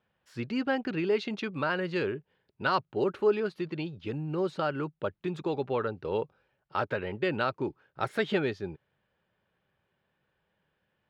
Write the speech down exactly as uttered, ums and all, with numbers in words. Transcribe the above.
Citibank relationship manager నా portfolio స్థితిని ఎన్నోసార్లు పట్టించుకోకపోవడంతో అతడంటే నాకు అసహ్యమేసింది.